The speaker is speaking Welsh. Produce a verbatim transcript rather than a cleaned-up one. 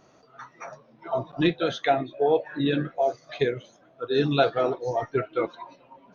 Ond nid oes gan bob un o'r cyrff yr un lefel o awdurdod.